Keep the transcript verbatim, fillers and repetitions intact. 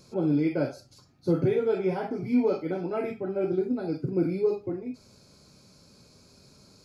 கொஞ்சம் லேட் ஆச்சு. So ட்ரெயிலரை we had to rework. ஏன்னா முன்னாடி பண்ணதுலேருந்து நாங்கள் திரும்ப ரீஒர்க் பண்ணி